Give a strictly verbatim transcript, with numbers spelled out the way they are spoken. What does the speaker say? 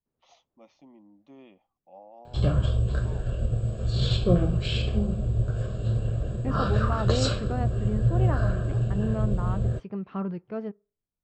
말씀인데, 아, 그래서 뭔가 내 주변에서 들리는 소리라든지 아니면 나한테 지금 바로 느껴지는